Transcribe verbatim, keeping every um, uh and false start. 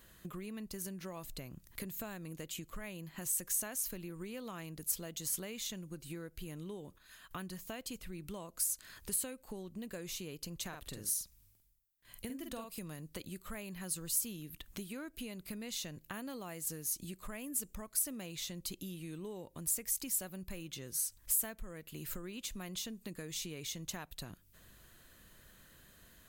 agreement is in drafting, confirming that Ukraine has successfully realigned its legislation with European law under thirty-three blocks, the so-called negotiating chapters. In the document that Ukraine has received, the European Commission analyzes Ukraine's approximation to E U law on sixty-seven pages, separately for each mentioned negotiation chapter.